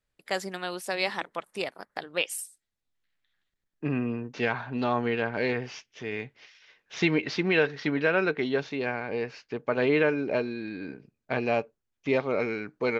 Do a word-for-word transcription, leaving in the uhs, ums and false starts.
Casi no me gusta viajar por tierra, tal vez. Mm, ya, no, mira, este, sí, mi- sí, mira, similar a lo que yo hacía, este, para ir al, al, a la tierra,